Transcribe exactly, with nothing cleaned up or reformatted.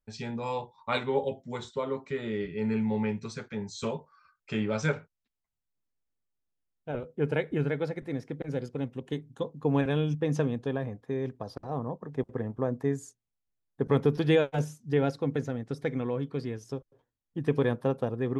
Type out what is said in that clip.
siendo algo opuesto a lo que en el momento se pensó que iba a ser. Claro, y otra, y otra cosa que tienes que pensar es, por ejemplo, que co- cómo era el pensamiento de la gente del pasado, ¿no? Porque, por ejemplo, antes, de pronto tú llevas, llevas con pensamientos tecnológicos y esto, y te podrían tratar de